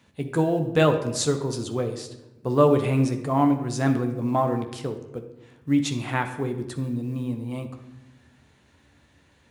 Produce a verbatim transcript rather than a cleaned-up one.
A gold belt encircles his waist. Below it hangs a garment resembling the modern kilt, but reaching halfway between the knee and the ankle.